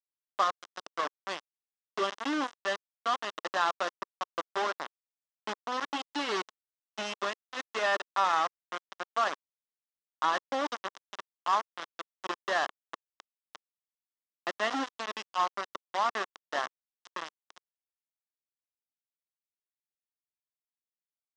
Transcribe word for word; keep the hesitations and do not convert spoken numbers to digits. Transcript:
So I knew that something had happened before him. Before he did, he went to his dad and asked for advice. I told him that he was offering to his dad. And then he was going to be offering the water to dad.